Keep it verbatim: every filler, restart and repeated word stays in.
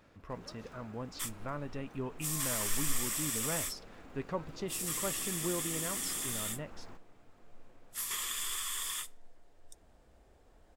prompted, and once you validate your email, we will do the rest. The competition question will be announced in our next